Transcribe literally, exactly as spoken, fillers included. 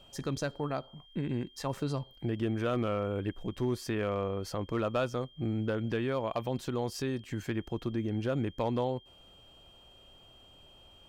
C'est comme ça qu'on l'a, quoi. Mmh. C'est en faisant. Les game jams, euh, les protos, c'est, euh, c'est un peu la base. Hein. D'ailleurs, avant de se lancer, tu fais des protos des game jams, mais pendant...